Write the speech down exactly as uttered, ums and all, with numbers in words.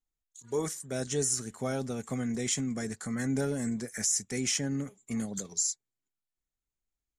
Both badges required a recommendation by the commander and a citation in orders.